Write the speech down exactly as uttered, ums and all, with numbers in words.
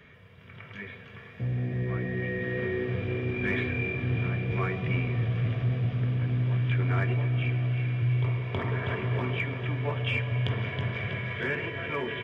Tonight, I want you to watch very close.